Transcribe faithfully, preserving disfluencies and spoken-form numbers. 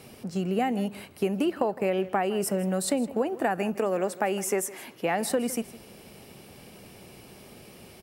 Giuliani, quien dijo que el país no se encuentra dentro de los países que han solicitado